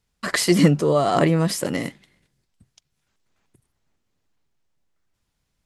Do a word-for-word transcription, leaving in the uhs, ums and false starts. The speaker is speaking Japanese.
アクシデントはありましたね。